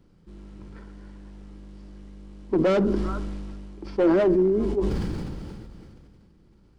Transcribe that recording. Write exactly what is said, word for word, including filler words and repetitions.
وبعد فهذه